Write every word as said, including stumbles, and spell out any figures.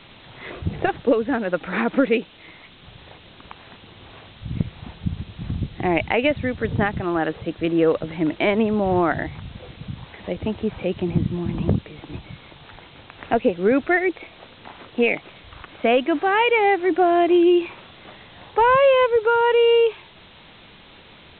Stuff blows onto the property. Alright, I guess Rupert's not going to let us take video of him anymore. Because I think he's taking his morning business. Okay, Rupert, here. Say goodbye to everybody. Bye, everybody.